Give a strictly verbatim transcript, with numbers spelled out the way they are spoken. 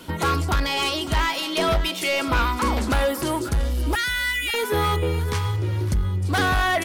Pampane iga ile obitrema. Marzuk, Marzuk, Marzuk.